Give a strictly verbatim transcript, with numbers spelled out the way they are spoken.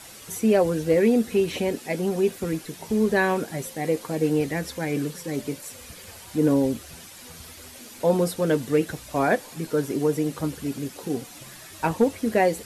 See, I was very impatient. I didn't wait for it to cool down. I started cutting it. That's why it looks like it's, you know, almost want to break apart because it wasn't completely cool. I hope you guys